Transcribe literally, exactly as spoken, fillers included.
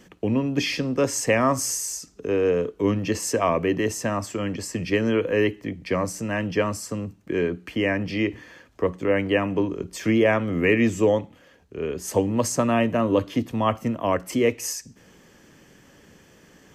Onun dışında seans e, öncesi, A B D seansı öncesi General Electric, Johnson and Johnson, e, P and G, Procter and Gamble, üç M, Verizon, e, savunma sanayiden Lockheed Martin, R T X